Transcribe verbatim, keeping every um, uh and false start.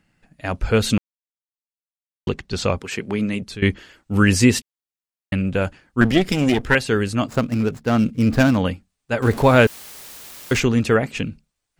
our personal discipleship. We need to resist, and uh, rebuking the oppressor is not something that's done internally. That requires social interaction.